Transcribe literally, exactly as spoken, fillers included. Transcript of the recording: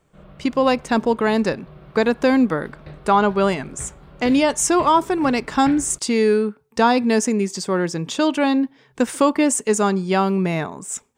People like Temple Grandin, Greta Thunberg, Donna Williams. And yet, so often when it comes to diagnosing these disorders in children, the focus is on young males.